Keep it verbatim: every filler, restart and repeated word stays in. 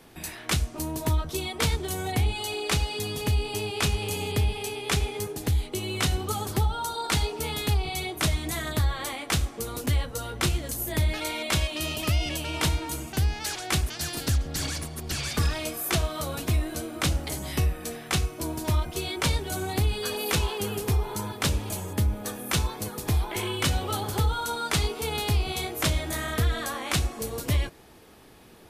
Walking in the rain, you were holding hands, and I will never be the same. I saw you and her walking in the rain, and you were holding hands, and I will never.